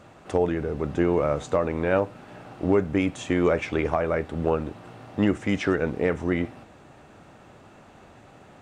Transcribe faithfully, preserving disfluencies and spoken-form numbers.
told you that I would do uh, starting now would be to actually highlight one new feature in every